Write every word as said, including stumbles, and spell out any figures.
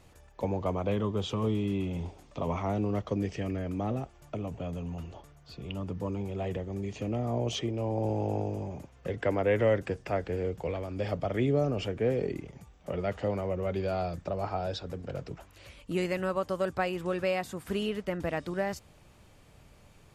Como camarero que soy, trabajar en unas condiciones malas es lo peor del mundo. Si no te ponen el aire acondicionado, si no... El camarero es el que está que con la bandeja para arriba, no sé qué, y la verdad es que es una barbaridad trabajar a esa temperatura. Y hoy de nuevo todo el país vuelve a sufrir temperaturas